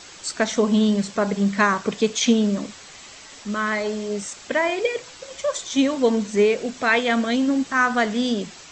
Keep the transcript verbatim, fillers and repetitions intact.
os cachorrinhos para brincar, porque tinham. Mas para ele era muito hostil, vamos dizer. O pai e a mãe não estavam ali